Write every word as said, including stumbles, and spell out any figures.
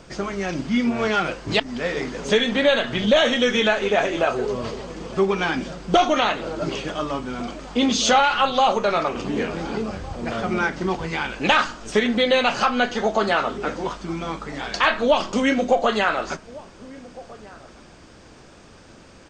sama ñaan gii mu ma ñaanal. sëriñ bi nee na billahi alladi la ilaha illa hu dogu naa ni dogu naa ni incha allahu dana nangu. incha allahu dana nangu. ndax xam naa ki ma ko ñaanal. ndax sëriñ bi nee na xam na ki ko ko ñaanal. ak waxtu wi ma ko ñaanal. ak waxtu wi mu ko ko ñaanal.